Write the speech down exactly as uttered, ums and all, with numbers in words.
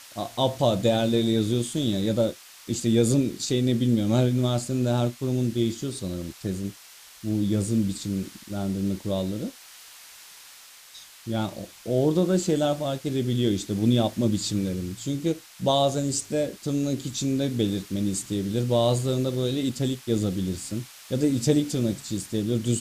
A- APA değerleriyle yazıyorsun ya, ya da işte yazım şeyini bilmiyorum. Her üniversitenin de her kurumun değişiyor sanırım tezin bu yazım biçimlendirme kuralları. Yani o- orada da şeyler fark edebiliyor işte bunu yapma biçimlerini. Çünkü bazen işte tırnak içinde belirtmeni isteyebilir. Bazılarında böyle italik yazabilirsin. Ya da italik tırnak içi isteyebilir. Düz